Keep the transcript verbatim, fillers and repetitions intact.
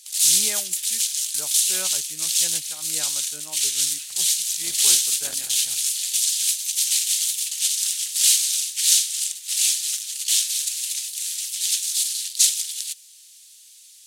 Nyeong-suk, leur sœur, est une ancienne infirmière maintenant devenue prostituée pour les soldats américains.